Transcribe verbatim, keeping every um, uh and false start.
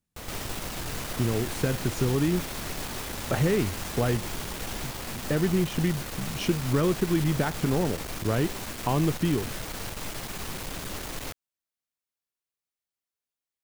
you know, said facility. But hey, like, everything should be, should relatively be back to normal, right? On the field.